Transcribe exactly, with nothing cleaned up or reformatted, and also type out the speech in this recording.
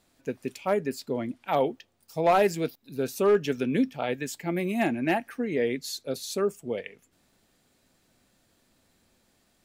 that the tide that's going out collides with the surge of the new tide that's coming in, and that creates a surf wave.